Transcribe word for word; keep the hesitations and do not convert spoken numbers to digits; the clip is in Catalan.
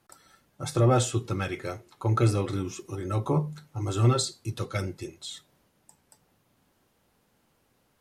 Es troba a Sud-amèrica: conques dels rius Orinoco, Amazones i Tocantins.